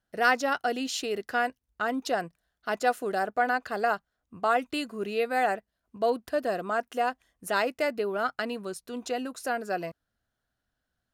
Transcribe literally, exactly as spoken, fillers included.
राजा अली शेरखान आंचान हाच्या फुडारपणा खाला बाल्टी घुरये वेळार बौध्द धर्मांतल्या जायत्या देवळां आनी वस्तूंचें लुकसाण जालें.